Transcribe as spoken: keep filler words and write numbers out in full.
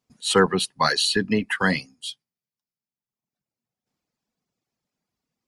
serviced by Sydney Trains.